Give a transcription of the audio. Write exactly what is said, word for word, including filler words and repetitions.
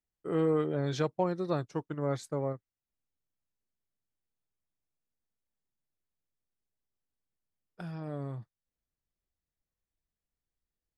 Ee, yani Japonya'da da çok üniversite var. Ee,